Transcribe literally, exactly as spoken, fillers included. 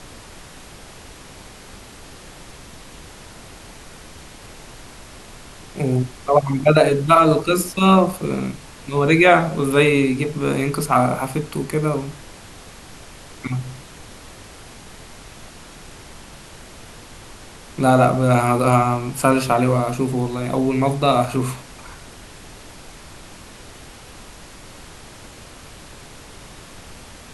وطبعا بدأت بقى القصة في إن هو رجع وإزاي يجيب ينقذ ح- حفيدته وكده و... لا لا ب- هسرش عليه وأشوفه والله، أول ما أفضى أشوفه.